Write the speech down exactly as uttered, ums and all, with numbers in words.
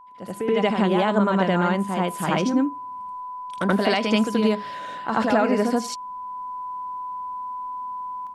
das Bild der Karrieremama der neuen Zeit zeichne. Und vielleicht denkst du dir, ach Claudia, das hört sich